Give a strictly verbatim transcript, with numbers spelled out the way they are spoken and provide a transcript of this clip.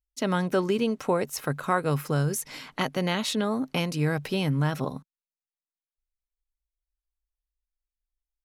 among the leading ports for cargo flows at the national and European level.